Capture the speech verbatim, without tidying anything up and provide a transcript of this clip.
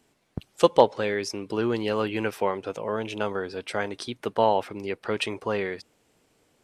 Football players in blue and yellow uniforms with orange numbers are trying to keep the ball from the approaching players.